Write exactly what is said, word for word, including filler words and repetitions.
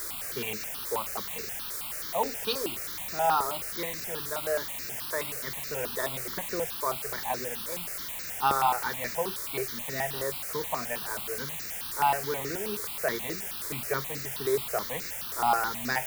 and okay. Okay, uh, let's get into another exciting episode of Diving into Crypto, sponsored by Algorithm. Uh, I'm your host, Jason Fernandez, co-founder of Algorithm. Uh, we're really excited to jump into today's topic. Uh, Max